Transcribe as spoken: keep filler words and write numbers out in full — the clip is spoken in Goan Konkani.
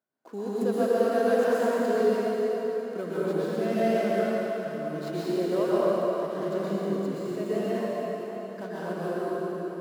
खूप जबाबदार असते प्रमोशन शिकलो